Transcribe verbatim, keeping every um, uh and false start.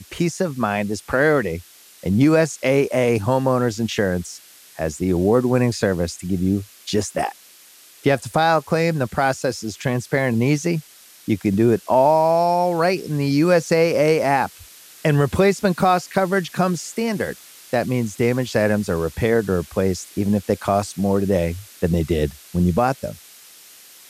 peace of mind is priority, and U S A A Homeowners Insurance has the award-winning service to give you just that. If you have to file a claim, the process is transparent and easy. You can do it all right in the U S A A app. And replacement cost coverage comes standard. That means damaged items are repaired or replaced even if they cost more today than they did when you bought them.